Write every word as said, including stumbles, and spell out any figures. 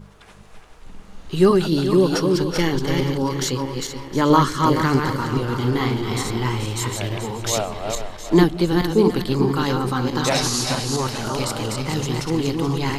Joihin juoksunsa käänteen vuoksi ja Lahti rantakaljoiden näennäisen läheisyyden vuoksi näyttivät kumpikin kaivavan tasan tai vuorten keskelle täysin suljetun jäi.